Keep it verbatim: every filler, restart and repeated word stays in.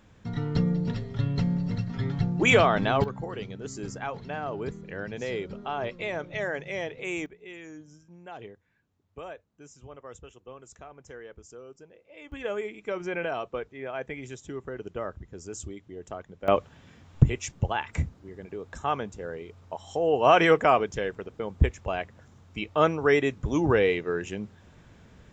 We are now recording, and this is Out Now with Aaron and Abe. I am Aaron, and Abe is not here. But this is one of our special bonus commentary episodes, and Abe, you know, he, he comes in and out. But, you know, I think he's just too afraid of the dark, because this week we are talking about Pitch Black. We are going to do a commentary, a whole audio commentary for the film Pitch Black, the unrated Blu-ray version.